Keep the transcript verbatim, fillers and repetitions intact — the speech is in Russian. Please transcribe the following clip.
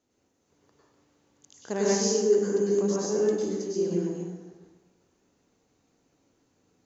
красивые крутые постройки в деревне